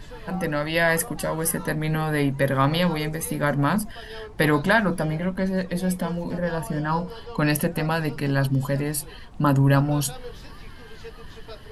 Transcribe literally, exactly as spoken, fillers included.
Antes no había escuchado ese término de hipergamia, voy a investigar más, pero claro, también creo que ese- eso está muy relacionado con este tema de que las mujeres maduramos